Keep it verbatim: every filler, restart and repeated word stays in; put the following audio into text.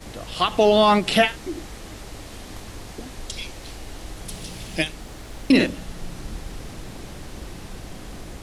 to hop along cat and it.